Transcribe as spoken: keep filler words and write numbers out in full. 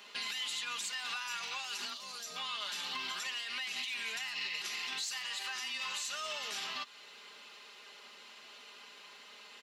Convince yourself I was the only one. Really make you happy, satisfy your soul.